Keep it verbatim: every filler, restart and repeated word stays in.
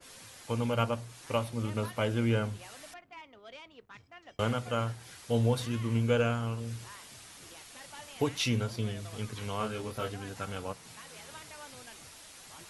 Quando eu morava próximo dos meus pais, eu ia semana pra... O almoço de domingo era rotina, assim, entre nós. Eu gostava de visitar minha avó.